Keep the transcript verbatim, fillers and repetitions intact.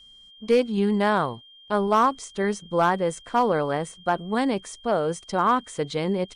Did you know? A lobster's blood is colorless, but when exposed to oxygen it